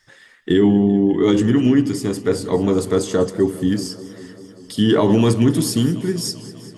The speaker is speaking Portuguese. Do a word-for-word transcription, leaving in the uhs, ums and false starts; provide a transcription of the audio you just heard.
Eu, eu admiro muito assim, as peças, algumas das peças de teatro que eu fiz, que algumas muito simples,